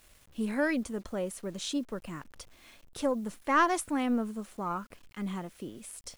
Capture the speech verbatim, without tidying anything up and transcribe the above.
He hurried to the place where the sheep were kept, killed the fattest lamb of the flock, and had a feast.